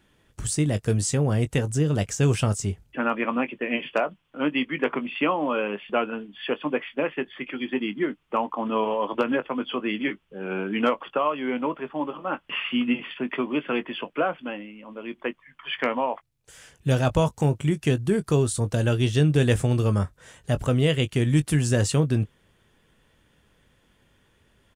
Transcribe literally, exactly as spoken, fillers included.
poussé la commission à interdire l'accès au chantier. C'est un environnement qui était instable. Un des buts de la commission, euh, c'est dans une situation d'accident, c'est de sécuriser les lieux. Donc, on a ordonné la fermeture des lieux. Euh, une heure plus tard, il y a eu un autre effondrement. Si les secouristes auraient été sur place, ben, on aurait peut-être eu plus qu'un mort. Le rapport conclut que deux causes sont à l'origine de l'effondrement. La première est que l'utilisation d'une